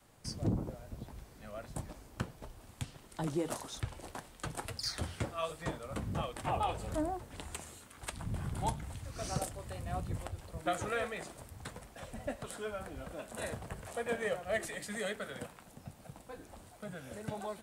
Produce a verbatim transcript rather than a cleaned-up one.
Αγέροχος. Out είναι τώρα. Out. Out. Δεν κατάλαβα πότε είναι out και πότε τρώμε. Θα σου λέω εμείς. Το σου λέμε εμείς. πέντε δύο. έξι δύο ή πέντε δύο. πέντε δύο.